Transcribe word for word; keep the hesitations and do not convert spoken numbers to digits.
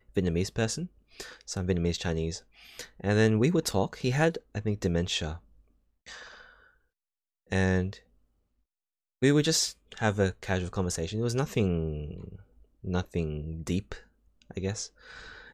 Vietnamese person, some Vietnamese Chinese, and then we would talk. He had, I think, dementia, and we would just have a casual conversation. It was nothing, nothing deep, I guess.